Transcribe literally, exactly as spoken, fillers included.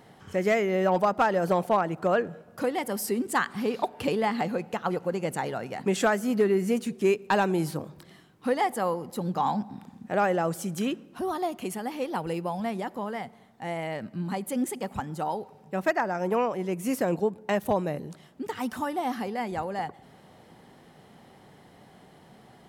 C'est-à-dire, on n'envoie pas leurs enfants à l'école. 佢咧就選擇喺屋企咧係去教育嗰啲嘅仔女嘅。Mais choisit de les éduquer à la maison. 佢咧就仲講。Alors il a aussi dit. 佢話咧，其實咧喺琉璃旺咧有一個咧誒唔係正式嘅群組。En fait, à La Réunion, il existe un groupe informel. 咁大概咧係咧有咧